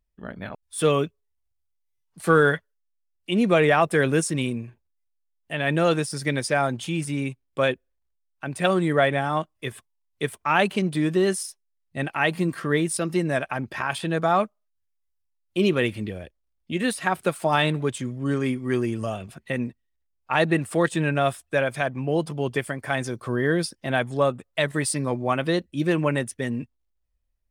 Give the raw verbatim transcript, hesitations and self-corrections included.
right now. So for anybody out there listening, and I know this is going to sound cheesy, but I'm telling you right now, if, if I can do this and I can create something that I'm passionate about, anybody can do it. You just have to find what you really, really love. And I've been fortunate enough that I've had multiple different kinds of careers, and I've loved every single one of it, even when it's been